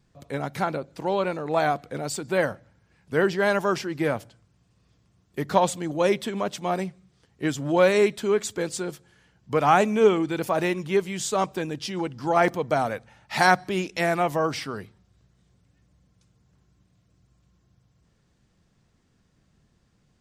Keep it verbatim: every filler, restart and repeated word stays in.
and I kind of throw it in her lap, and I said, there, there's your anniversary gift. It cost me way too much money. It was way too expensive, but I knew that if I didn't give you something that you would gripe about it. Happy anniversary.